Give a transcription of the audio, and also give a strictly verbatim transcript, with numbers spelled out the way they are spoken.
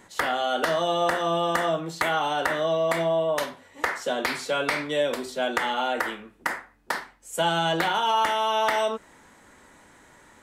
שלום, שלום, שלום שלום ירושלים, סלאם.